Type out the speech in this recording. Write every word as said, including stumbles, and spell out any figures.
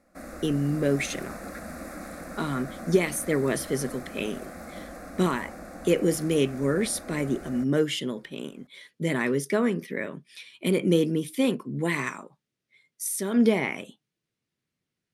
emotional. Um, yes, there was physical pain, but it was made worse by the emotional pain that I was going through. And it made me think, wow, someday